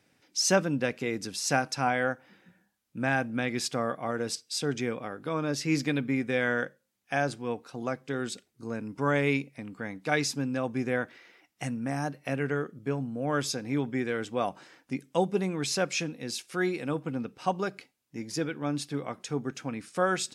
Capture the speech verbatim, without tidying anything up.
seven decades of satire. Mad megastar artist Sergio Aragonés, he's going to be there, as will collectors Glenn Bray and Grant Geisman. They'll be there. And Mad editor Bill Morrison, he will be there as well. The opening reception is free and open to the public. The exhibit runs through October twenty-first.